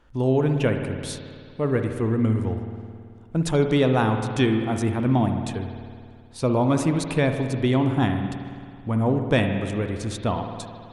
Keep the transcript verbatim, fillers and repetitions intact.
Lord and Jacobs were ready for removal, and Toby allowed to do as he had a mind to, so long as he was careful to be on hand when old Ben was ready to start.